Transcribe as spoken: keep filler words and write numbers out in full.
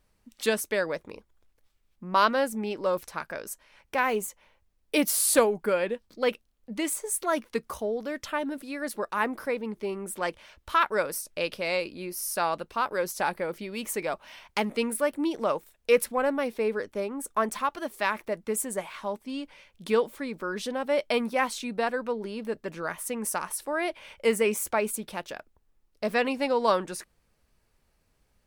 Just bear with me. Mama's meatloaf tacos. Guys, it's so good. Like, this is like the colder time of years where I'm craving things like pot roast, aka you saw the pot roast taco a few weeks ago, and things like meatloaf. It's one of my favorite things, on top of the fact that this is a healthy, guilt-free version of it. And yes, you better believe that the dressing sauce for it is a spicy ketchup. If anything alone, just